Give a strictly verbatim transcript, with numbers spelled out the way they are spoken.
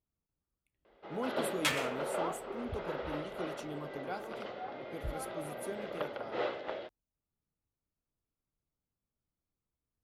Molti suoi brani sono spunto per pellicole cinematografiche e per trasposizioni teatrali.